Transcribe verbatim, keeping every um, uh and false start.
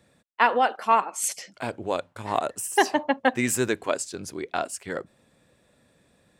At what cost? At what cost? These are the questions we ask here.